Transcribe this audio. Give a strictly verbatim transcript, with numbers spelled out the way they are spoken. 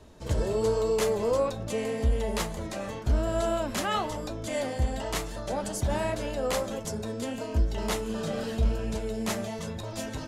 Oh dear, oh how dear, won't you spare me over till the new